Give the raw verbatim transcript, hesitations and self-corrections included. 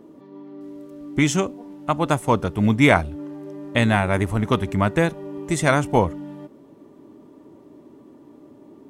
Πίσω από τα φώτα του Μουντιάλ, ένα ραδιοφωνικό ντοκιματέρ της Ερασπορ.